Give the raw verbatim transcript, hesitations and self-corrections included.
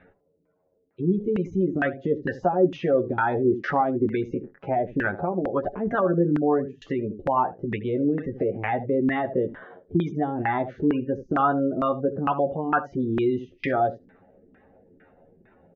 he thinks he's like just a sideshow guy who's trying to basically cash in on Kamala, which I thought would have been a more interesting plot to begin with if they had been that, that he's not actually the son of the Cobblepotts, he is just